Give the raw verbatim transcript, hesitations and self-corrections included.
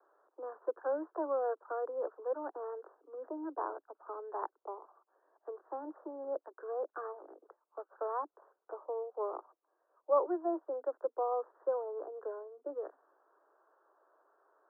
Now suppose there were a party of little ants moving about upon that ball, and fancy it a great island, or perhaps the whole world. What would they think of the ball's filling and growing bigger?